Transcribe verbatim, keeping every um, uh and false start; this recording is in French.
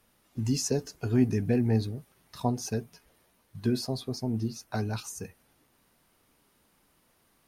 dix-sept rue des Belles Maisons, trente-sept, deux cent soixante-dix à Larçay